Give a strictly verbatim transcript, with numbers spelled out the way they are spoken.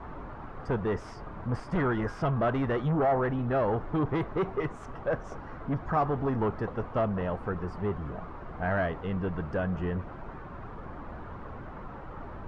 to this mysterious somebody that you already know who it is, because you've probably looked at the thumbnail for this video. Alright, into the dungeon.